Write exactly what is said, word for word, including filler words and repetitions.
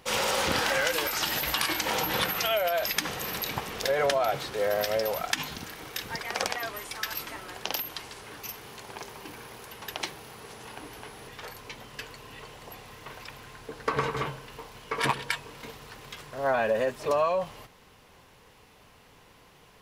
There it is. Alright. Way to watch, Darren. Way to watch. I gotta get over so much coming. Alright, I hit slow.